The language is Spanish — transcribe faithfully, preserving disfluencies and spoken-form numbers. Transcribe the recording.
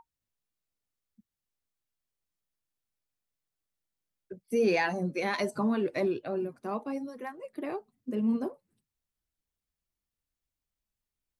Sí, Argentina es como el, el- el octavo país más grande, creo, del mundo.